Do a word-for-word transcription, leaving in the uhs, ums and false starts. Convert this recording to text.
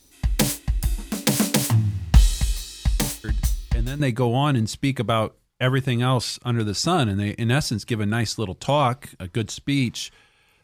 And then they go on and speak about everything else under the sun, and they, in essence, give a nice little talk, a good speech,